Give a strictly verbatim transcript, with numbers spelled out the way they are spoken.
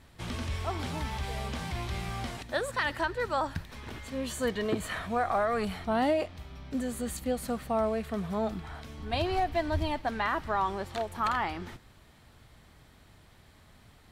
Oh, this is kind of comfortable. Seriously, Denise, where are we? Why does this feel so far away from home? Maybe I've been looking at the map wrong this whole time.